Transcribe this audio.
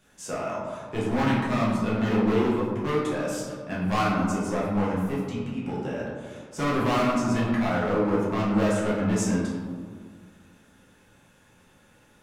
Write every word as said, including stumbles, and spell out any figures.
So, if warning comes amid a wave of protests and violence has left more than fifty people dead. Some of the violence is in Cairo with unrest reminiscent